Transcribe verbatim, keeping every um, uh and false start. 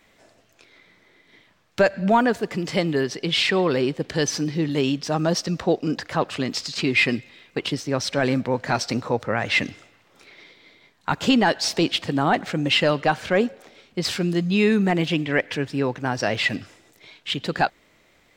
But one of the contenders is surely the person who leads our most important cultural institution, which is the Australian Broadcasting Corporation. Our keynote speech tonight from Michelle Guthrie is from the new Managing Director of the organisation. She took up